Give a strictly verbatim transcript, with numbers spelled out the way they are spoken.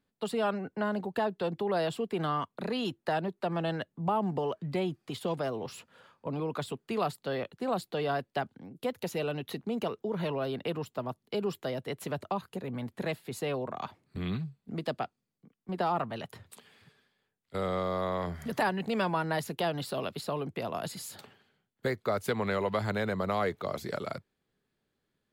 tosiaan nämä niin kuin käyttöön tulee ja sutinaa riittää. Nyt tämmöinen Bumble-deitti-sovellus on julkaissut tilastoja, tilastoja, että ketkä siellä nyt sitten, minkä urheilulajin edustavat, edustajat etsivät ahkerimmin treffiseuraa. Hmm. Mitäpä, mitä arvelet? Öö... Ja tämä on nyt nimenomaan näissä käynnissä olevissa olympialaisissa. Veikkaa, että semmoinen, jolla on vähän enemmän aikaa siellä, että